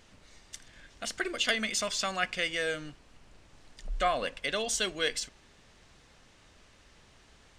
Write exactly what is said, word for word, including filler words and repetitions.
That's pretty much how you make yourself sound like a um, Dalek. It also works